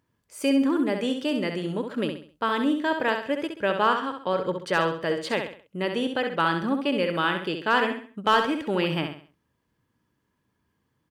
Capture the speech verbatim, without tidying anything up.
सिंधु नदी के नदीमुख में पानी का प्राकृतिक प्रवाह और उपजाऊ तलछट नदी पर बांधों के निर्माण के कारण बाधित हुए हैं।